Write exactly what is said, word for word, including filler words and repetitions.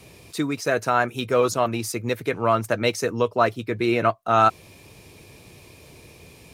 two weeks at a time, he goes on these significant runs that makes it look like he could be in a, uh,